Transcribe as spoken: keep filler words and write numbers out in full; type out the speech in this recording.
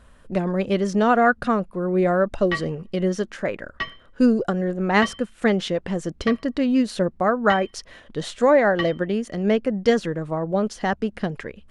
Montgomery, it is not our conqueror we are opposing. It is a traitor, who, under the mask of friendship, has attempted to usurp our rights, destroy our liberties, and make a desert of our once happy country.